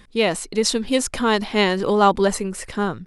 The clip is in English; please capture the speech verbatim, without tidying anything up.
Yes, it is from his kind hand all our blessings come.